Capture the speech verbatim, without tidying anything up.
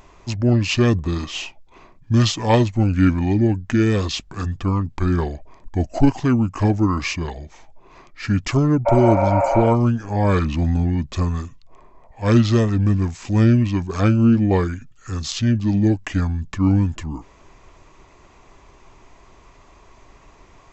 Osborne said this. Miss Osborne gave a little gasp and turned pale, but quickly recovered herself. She turned a pair of inquiring eyes on the lieutenant, eyes that emitted flames of angry light and seemed to look him through and through.